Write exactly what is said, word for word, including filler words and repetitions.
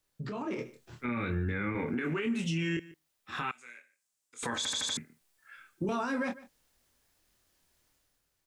Got it. Oh, no. Now, when did you have it the first time? Well, I reckon